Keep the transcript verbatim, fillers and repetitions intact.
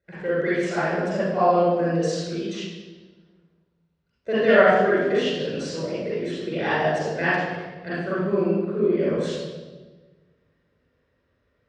after a brief silence had followed Glinda's speech, that there are three fishes in the slate that used to be adepts at magic, and from whom Kulios,